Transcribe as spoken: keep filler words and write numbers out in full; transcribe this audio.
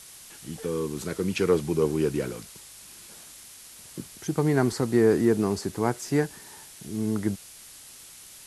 I to znakomicie rozbudowuje dialogi. Przypominam sobie jedną sytuację, gdy